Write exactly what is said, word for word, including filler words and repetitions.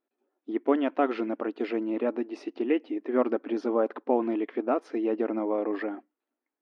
Япония также на протяжении ряда десятилетий твердо призывает к полной ликвидации ядерного оружия.